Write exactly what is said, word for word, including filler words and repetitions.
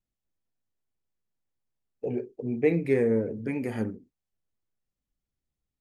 ال- البنج البنج حلو.